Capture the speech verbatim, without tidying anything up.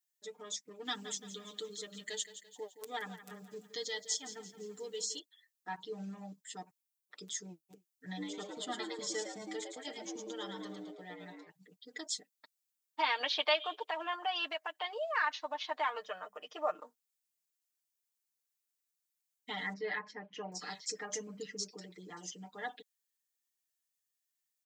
খরচ করবো না, আমরা সুন্দর মতো হিসাব নিকাশ করবো। আর আমরা ঘুরতে যাচ্ছি, আমরা ঘুরবো বেশি, বাকি অন্য সব কিছু মানে সবকিছু অনেক হিসাব নিকাশ করে এবং সুন্দর আমাদের মতো করে আমরা থাকবো, ঠিক আছে? হ্যাঁ, আমরা সেটাই করবো। তাহলে আমরা এই ব্যাপারটা নিয়ে আর সবার সাথে আলোচনা করি, কি বলো? হ্যাঁ, আচ্ছা চলো আজকে কালকের মধ্যে শুরু করে দিই আলোচনা করা।